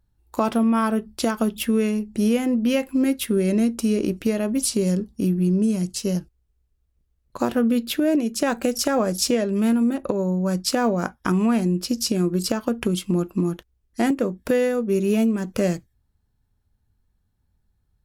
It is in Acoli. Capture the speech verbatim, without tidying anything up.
Kot omaro cako cwer pien byek me cwerne tye i pyera abicel i wi mia acel. Kot obi cwer ni cake cawa acel meno me o wa cawa angwen ci ceng obi cako tuc mot mot ento pe obi ryeny matek.